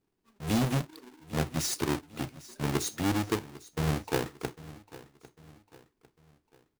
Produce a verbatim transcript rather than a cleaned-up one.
vivi ma distrutti nello spirito e nel corpo.